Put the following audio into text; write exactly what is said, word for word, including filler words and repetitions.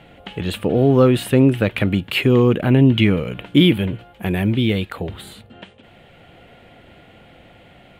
It is for all those things that can be cured and endured, even an M B A course.